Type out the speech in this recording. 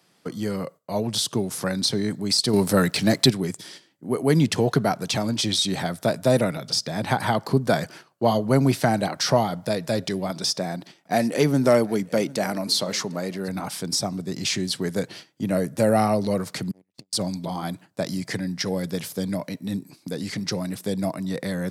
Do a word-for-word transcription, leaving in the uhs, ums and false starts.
your old school friends who we still are very connected with, when you talk about the challenges you have, they, they don't understand. How, how could they? Well, when we found our tribe, they, they do understand. And even though we beat down on social media enough and some of the issues with it, you know, there are a lot of communities online that you can enjoy that if they're not in, that you can join if they're not in your area.